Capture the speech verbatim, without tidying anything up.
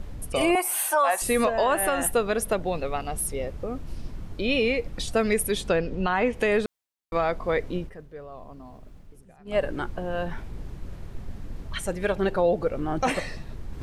Isuse! Znači ima osamsto vrsta bundeva na svijetu. I šta misliš što je najteža bundeva koja je ikad bila ono izgajana? Mjerena. Uh, a sad je vjerojatno neka ogromna.